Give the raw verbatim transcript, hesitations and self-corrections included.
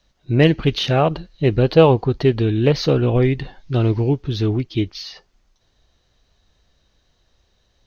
Mel Pritchard est batteur aux côtés de Les Holroyd dans le groupe The Wickeds.